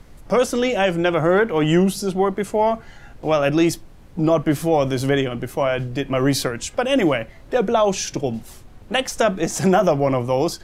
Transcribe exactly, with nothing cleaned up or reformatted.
Personally, I've never heard or used this word before. Well, at least not before this video and before I did my research. But anyway, der Blaustrumpf. Next up is another one of those.